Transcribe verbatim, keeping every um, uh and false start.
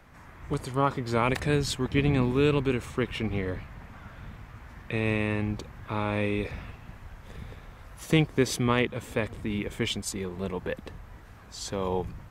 With the Rock Exoticas, we're getting a little bit of friction here, and I think this might affect the efficiency a little bit. So